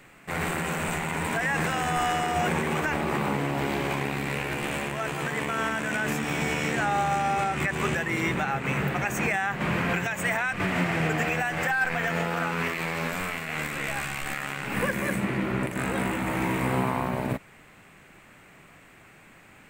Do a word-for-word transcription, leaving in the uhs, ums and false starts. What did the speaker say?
Saya ke Ciputat buat menerima donasi uh, cat food dari Mbak Ami. Makasih ya, berkah sehat, rezeki lancar, banyak umur. Amin. Ya.